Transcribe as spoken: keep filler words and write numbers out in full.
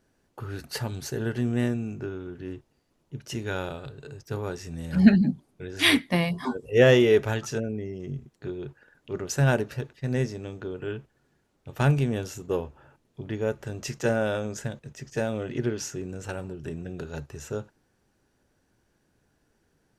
그 참 샐러리맨들이 입지가 좁아지네요. 그래서 네. 에이아이의 발전이 그 으로 생활이 편- 편해지는 거를 반기면서도 우리 같은 직장 생- 직장을 잃을 수 있는 사람들도 있는 것 같아서